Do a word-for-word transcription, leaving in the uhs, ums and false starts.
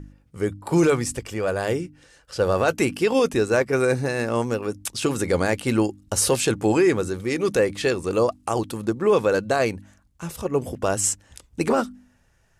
וכולם מסתכלים עליי. עכשיו עבדתי, הכירו אותי, אז זה היה כזה, עומר, ושוב, זה גם היה כאילו הסוף של פורים, אז הבינו את ההקשר, זה לא out of the blue, אבל עדיין, אף אחד לא מחופש, נגמר.